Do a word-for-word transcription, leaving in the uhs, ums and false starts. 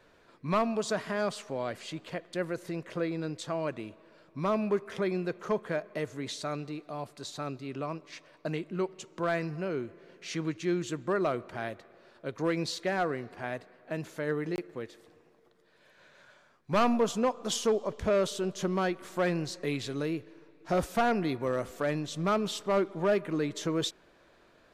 Mum was a housewife, she kept everything clean and tidy. Mum would clean the cooker every Sunday after Sunday lunch and it looked brand new. She would use a Brillo pad, a green scouring pad and fairy liquid. Mum was not the sort of person to make friends easily. Her family were her friends. Mum spoke regularly to us.